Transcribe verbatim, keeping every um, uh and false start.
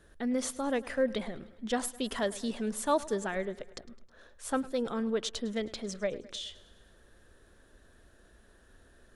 And this thought occurred to him just because he himself desired a victim, something on which to vent his rage.